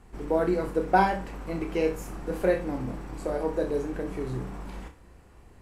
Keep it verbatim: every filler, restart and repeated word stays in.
The body of the bat indicates the fret number. So I hope that doesn't confuse you.